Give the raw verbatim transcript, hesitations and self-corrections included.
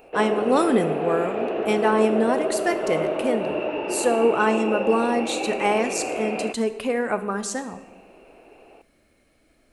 I am alone in the world, and I am not expected at Kendall, so I am obliged to ask and to take care of myself.